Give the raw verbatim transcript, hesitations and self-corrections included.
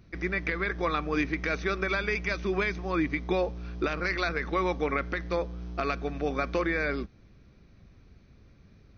Que tiene que ver con la modificación de la ley que a su vez modificó las reglas de juego con respecto a la convocatoria del